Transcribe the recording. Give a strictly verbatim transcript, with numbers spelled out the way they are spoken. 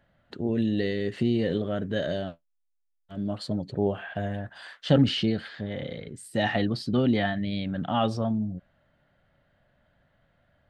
تقول آه، في الغردقة، مرسى مطروح، آه، شرم الشيخ، آه، الساحل. بص دول يعني من أعظم